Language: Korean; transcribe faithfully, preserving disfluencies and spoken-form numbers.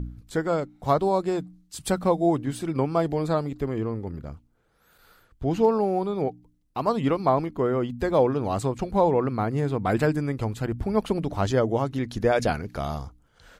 제가 과도하게 집착하고 뉴스를 너무 많이 보는 사람이기 때문에 이러는 겁니다. 보수 언론은 아마도 이런 마음일 거예요. 이때가 얼른 와서 총파업을 얼른 많이 해서 말 잘 듣는 경찰이 폭력성도 과시하고 하길 기대하지 않을까.